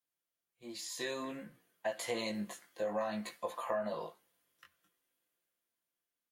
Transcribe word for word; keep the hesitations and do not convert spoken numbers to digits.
He soon attained the rank of colonel.